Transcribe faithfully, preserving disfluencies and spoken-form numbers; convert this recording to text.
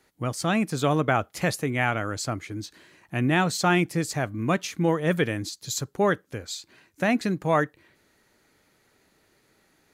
Well, science is all about testing out our assumptions, and now scientists have much more evidence to support this, thanks in part